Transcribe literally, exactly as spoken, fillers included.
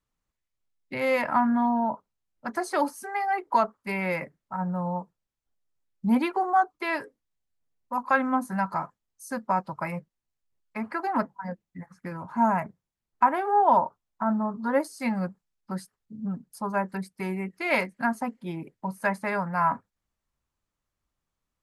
で、あの、私おすすめが一個あって、あの、練りごまってわかります？なんか、スーパーとか薬薬局にもたまに売ってるんですけど、はい。あれを、あの、ドレッシングとし、うん素材として入れて、なさっきお伝えしたような、